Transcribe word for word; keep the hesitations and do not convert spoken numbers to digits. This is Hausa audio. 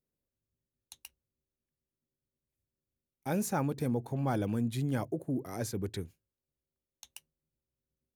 An samu taimakon malaman jinya uku a asibitin.